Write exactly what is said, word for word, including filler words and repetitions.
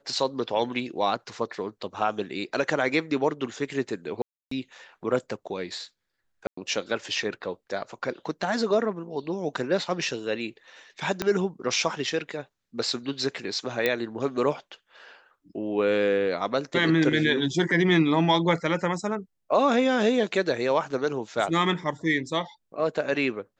صدمة عمري وقعدت فترة قلت طب هعمل ايه. انا كان عاجبني برضو الفكرة ان هو في مرتب كويس كنت شغال في شركة وبتاع، فكان كنت عايز اجرب الموضوع، وكان ليا اصحابي شغالين. في حد منهم رشح لي شركة بس بدون ذكر اسمها يعني. المهم رحت وعملت طيب، من من الانترفيو. الشركه دي، من اللي هم اكبر ثلاثه مثلا؟ اه هي هي كده، هي واحدة منهم فعلا. اسمها من حرفين صح؟ اه تقريبا.